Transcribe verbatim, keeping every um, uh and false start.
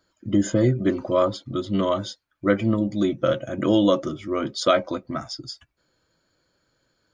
Dufay-Bincoise, Besnois, Reginald Liebert and all others wrote cyclic masses.